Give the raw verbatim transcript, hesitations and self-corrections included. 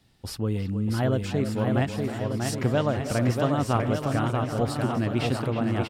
o svojej najlepšej forme, skvelé premyslená zápletka, postupné vyšetrovania